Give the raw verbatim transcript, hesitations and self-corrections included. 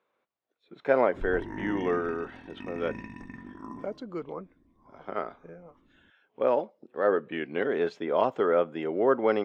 So it's kind of like Ferris Bueller. It's one of that. That's a good one. Uh-huh. Yeah. Well, Robert Buettner is the author of the award-winning